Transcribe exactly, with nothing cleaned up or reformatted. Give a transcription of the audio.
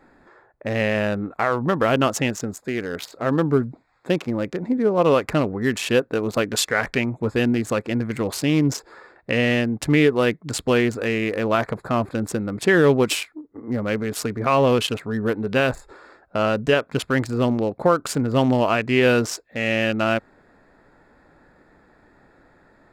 And I remember I'd not seen it since theaters. I remember thinking, like, didn't he do a lot of, like, kind of weird shit that was, like, distracting within these, like, individual scenes? And to me, it, like, displays a, a lack of confidence in the material, which, you know, maybe it's Sleepy Hollow, it's just rewritten to death. Uh, Depp just brings his own little quirks and his own little ideas, and I